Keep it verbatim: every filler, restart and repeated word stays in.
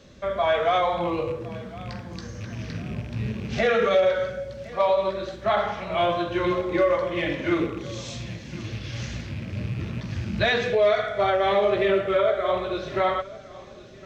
By Raoul Hilbert, called The Destruction of the Jew- European Jews. This work by Raoul Hilbert on the destruction